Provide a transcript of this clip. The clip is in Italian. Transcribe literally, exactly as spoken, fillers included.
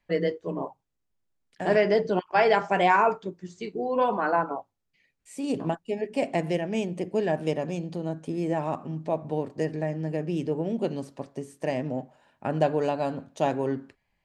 avrei detto no. Avrei Eh, detto no, vai da fare altro più sicuro, ma là no. sì, ma No. anche perché è veramente, quella è veramente un'attività un po' borderline, capito? Comunque è uno sport estremo, anda con la cano- cioè col